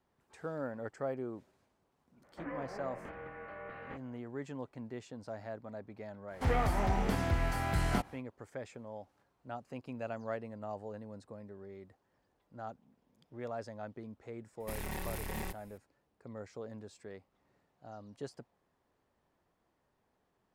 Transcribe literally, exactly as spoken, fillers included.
turn or try to keep myself in the original conditions I had when I began writing. Not being a professional, not thinking that I'm writing a novel anyone's going to read, not realizing I'm being paid for it as part of any kind of commercial industry. Um, just to